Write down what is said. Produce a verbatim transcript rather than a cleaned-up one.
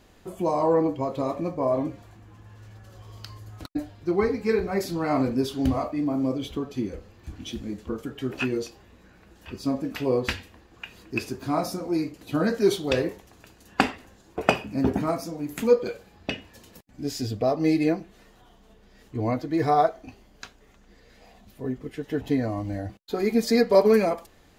Flour on the top and the bottom. The way to get it nice and round, and this will not be my mother's tortilla, and she made perfect tortillas, but something close, is to constantly turn it this way and to constantly flip it. This is about medium. You want it to be hot before you put your tortilla on there. So you can see it bubbling up.